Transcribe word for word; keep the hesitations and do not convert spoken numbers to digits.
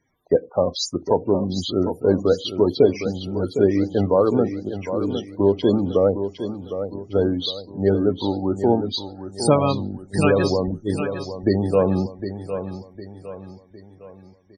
get past the problems of over-exploitation of the environment, which was brought in by those neoliberal reforms. So, um, can I just, can I just, being on, being on, being on, being on,